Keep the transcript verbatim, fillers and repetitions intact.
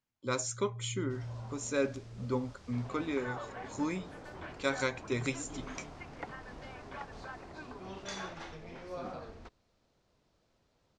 La sculpture possède donc une couleur rouille caractéristique.